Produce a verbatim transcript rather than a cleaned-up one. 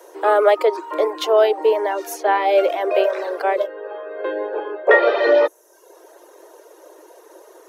Um, I could enjoy being outside and being in the garden.